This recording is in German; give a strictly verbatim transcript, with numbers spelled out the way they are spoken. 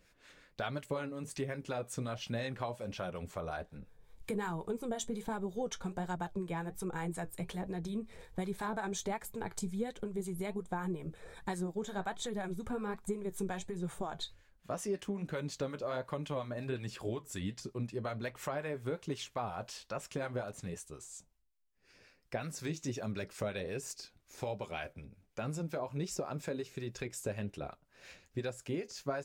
Damit wollen uns die Händler zu einer schnellen Kaufentscheidung verleiten. Genau, und zum Beispiel die Farbe Rot kommt bei Rabatten gerne zum Einsatz, erklärt Nadine, weil die Farbe am stärksten aktiviert und wir sie sehr gut wahrnehmen. Also rote Rabattschilder im Supermarkt sehen wir zum Beispiel sofort. Was ihr tun könnt, damit euer Konto am Ende nicht rot sieht und ihr beim Black Friday wirklich spart, das klären wir als nächstes. Ganz wichtig am Black Friday ist, vorbereiten. Dann sind wir auch nicht so anfällig für die Tricks der Händler. Wie das geht, weiß